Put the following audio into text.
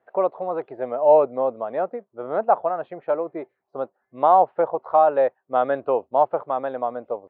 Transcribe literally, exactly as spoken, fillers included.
את כל התחום הזה כי זה מאוד מאוד מעניין אותי, ובאמת לאחרונה אנשים שאלו אותי, זאת אומרת, מה הופך אותך למאמן טוב? מה הופך מאמן למאמן טוב?